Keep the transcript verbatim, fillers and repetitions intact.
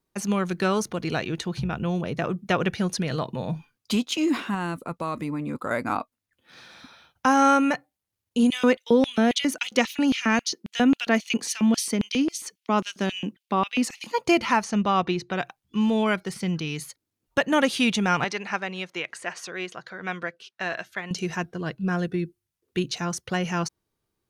as more of a girl's body, like you were talking about Norway, that would that would appeal to me a lot more. Did you have a Barbie when you were growing up? Um, you know, it all merges. I definitely had them, but I think some were Cindy's rather than Barbies. I think I did have some Barbies, but more of the Cindy's. But not a huge amount. I didn't have any of the accessories. Like I remember a, a friend who had the like Malibu beach house, playhouse.